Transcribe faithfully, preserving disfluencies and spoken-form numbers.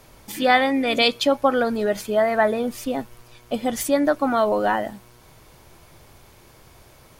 Licenciada en Derecho por la Universidad de Valencia, ejerciendo como abogada.